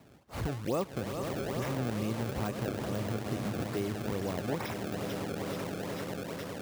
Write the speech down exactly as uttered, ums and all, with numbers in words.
Welcome. Welcome. This is an amazing podcast, and I hope that you stay for a while more.